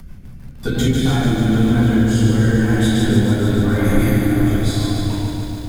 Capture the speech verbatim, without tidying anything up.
The two sides of the measures were next to the weather brain.